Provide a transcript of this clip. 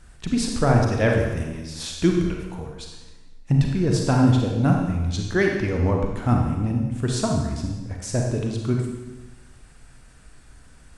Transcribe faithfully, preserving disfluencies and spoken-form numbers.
To be surprised at everything is stupid, of course, and to be astonished at nothing is a great deal more becoming and, for some reason, accepted as good